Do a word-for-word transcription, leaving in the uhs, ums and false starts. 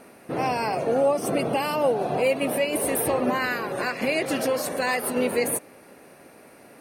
Ah, o hospital ele vem se somar à rede de hospitais universitários